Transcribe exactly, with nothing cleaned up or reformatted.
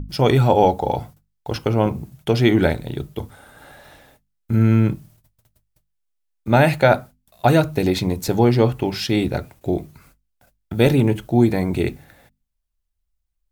se on ihan ok, koska se on tosi yleinen juttu. Mm, mä ehkä ajattelisin, että se voisi johtua siitä, kun veri nyt kuitenkin